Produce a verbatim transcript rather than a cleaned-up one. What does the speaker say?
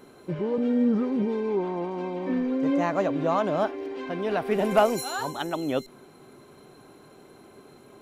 Cha cha có giọng gió nữa. Hình như là Phi Thanh Vân. Không, anh Long Nhật.